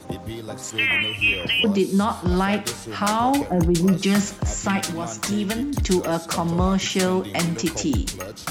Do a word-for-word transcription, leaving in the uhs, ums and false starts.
Who did not like how a religious site was given to a commercial entity.